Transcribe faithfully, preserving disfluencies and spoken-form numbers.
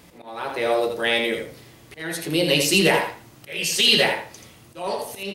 Come all out, they all look brand new. Parents come in, they see that. They see that. Don't think